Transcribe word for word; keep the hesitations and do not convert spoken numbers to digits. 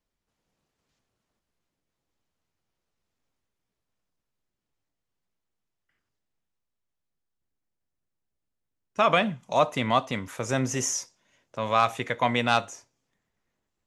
Tá bem, ótimo, ótimo, fazemos isso. Então vá, fica combinado.